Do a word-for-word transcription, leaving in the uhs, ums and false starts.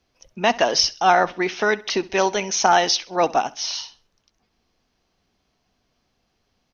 Mechas are referred to building-sized robots.